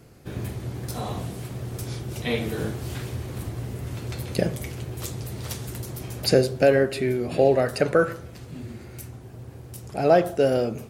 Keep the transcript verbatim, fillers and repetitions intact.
Um, anger. Yeah. It says better to hold our temper. Mm-hmm. I like the